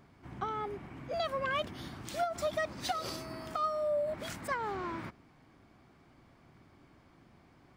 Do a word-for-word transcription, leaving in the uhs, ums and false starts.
Um, never mind. We'll take a jumbo pizza.